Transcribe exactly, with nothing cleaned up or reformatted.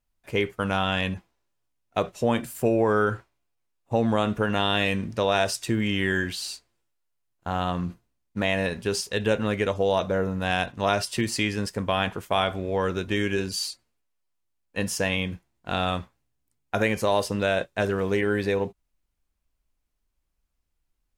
K per nine, a point four home run per nine the last two years. Um, man, it just, it doesn't really get a whole lot better than that. The last two seasons combined for five WAR. The dude is insane. Um, I think it's awesome that as a reliever, he's able to